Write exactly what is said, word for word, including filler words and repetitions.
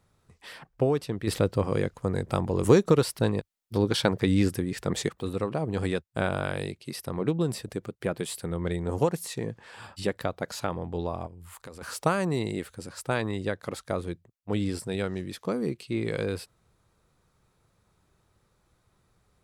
Потім, після того, як вони там були використані, до Лукашенка їздив, їх там всіх поздоровляв. В нього є е, якісь там улюбленці, типу п'ятої частини в Марійній Горці, яка так само була в Казахстані. І в Казахстані, як розказують мої знайомі військові, які